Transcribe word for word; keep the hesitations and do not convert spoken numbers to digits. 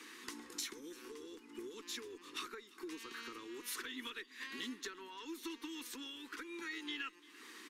超高膨張破壊工作からお使いまで忍者のアウトトースをお考えになった。